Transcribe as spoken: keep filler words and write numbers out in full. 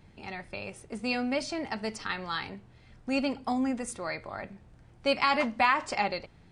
interface is the omission of the timeline, leaving only the storyboard. They've added batch editing,